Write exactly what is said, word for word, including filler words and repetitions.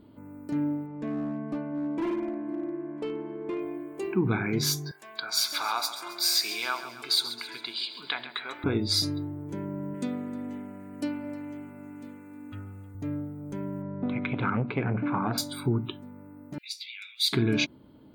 Du weißt, dass Fastfood sehr ungesund für dich und deinen Körper ist. Der Gedanke an Fastfood ist wie ausgelöscht.